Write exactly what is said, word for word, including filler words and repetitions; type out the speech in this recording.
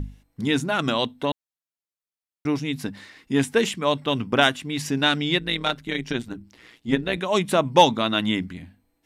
Nie znamy odtąd różnicy. Jesteśmy odtąd braćmi, synami jednej matki ojczyzny, jednego Ojca Boga na niebie.